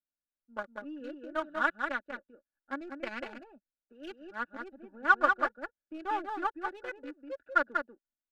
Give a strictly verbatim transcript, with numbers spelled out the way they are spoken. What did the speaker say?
બકરીએ તેનો હાથ ચાટ્યો અને તેણે તે ભાખરી ધોયા વગર તેનો ઉપયોગ કરીને બિસ્કિટ ખાધું.